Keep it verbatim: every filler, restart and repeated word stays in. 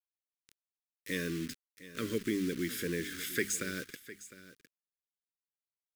and I'm hoping that we finish, fix that, fix that.